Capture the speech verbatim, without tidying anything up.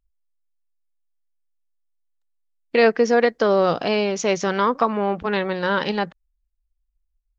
Creo que sobre todo eh, es eso, ¿no? Como ponerme en la, en la